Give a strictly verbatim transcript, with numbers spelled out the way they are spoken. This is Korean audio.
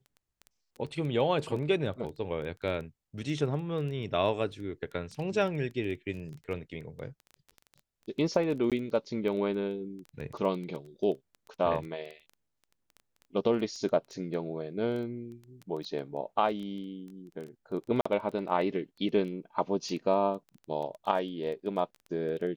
어떻게 보면 영화의 전개는 약간 네. 어떤가요? 약간 뮤지션 한 분이 나와가지고 약간 성장 일기를 그린 그런 느낌인 건가요? 인사이드 루인 같은 경우에는 네, 그런 경우고, 그 네, 다음에 러덜리스 같은 경우에는 뭐 이제 뭐 아이를 그 음악을 하던 아이를 잃은 아버지가 뭐 아이의 음악들을